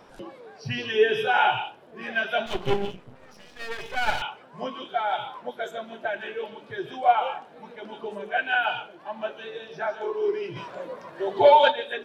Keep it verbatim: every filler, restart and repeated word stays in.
shi ne ya sa ni na zan mutum, shi ne ya sa mu duka muka san mutane yau muke zuwa muke muku magana a matsayin shagorori. To kowane